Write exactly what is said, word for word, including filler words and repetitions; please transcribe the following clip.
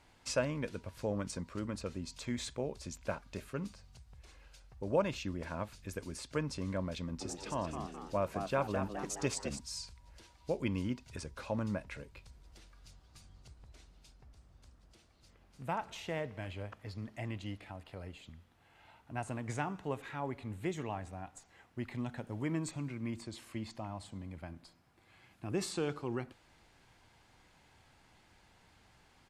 Saying that the performance improvements of these two sports is that different? Well, one issue we have is that with sprinting our measurement is time, while for javelin it's distance. What we need is a common metric. That shared measure is an energy calculation. And as an example of how we can visualize that, we can look at the women's one hundred meters freestyle swimming event. Now this circle represents